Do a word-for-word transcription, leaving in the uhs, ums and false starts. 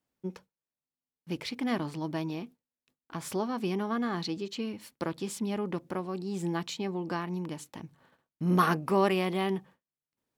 vykřikne rozlobeně a slova věnovaná řidiči v protisměru doprovodí značně vulgárním gestem. Magor jeden!